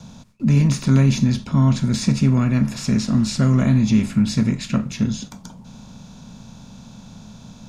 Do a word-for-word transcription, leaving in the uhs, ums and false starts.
The installation is part of a citywide emphasis on solar energy from civic structures.